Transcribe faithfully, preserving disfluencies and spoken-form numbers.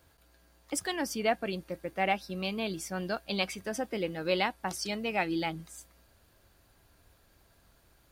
Es conocida por interpretar a Jimena Elizondo en la exitosa telenovela Pasión de gavilanes.